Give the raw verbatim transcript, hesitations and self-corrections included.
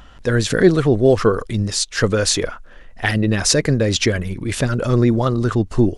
There is very little water in this traversia, and in our second day's journey we found only one little pool.